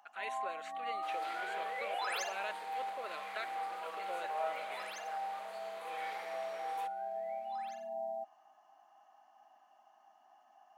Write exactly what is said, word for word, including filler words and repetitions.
Eisler Studeničový musel k tomu prehovárať, odpovedal tak, ako to len nevie.